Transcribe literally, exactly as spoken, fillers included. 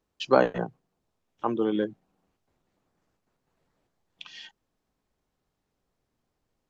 مش بقى يعني. الحمد لله.